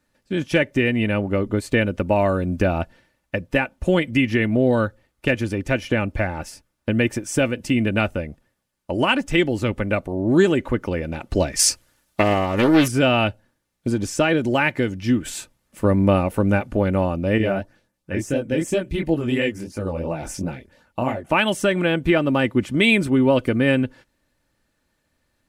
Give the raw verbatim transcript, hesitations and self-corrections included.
So just checked in, you know, we'll go, go stand at the bar. And uh, at that point, D J Moore catches a touchdown pass and makes it seventeen to nothing. A lot of tables opened up really quickly in that place. Uh, there was uh, was a decided lack of juice from uh, from that point on. They uh, they sent they sent people to the exits early last night. All right, final segment of M P on the mic, which means we welcome in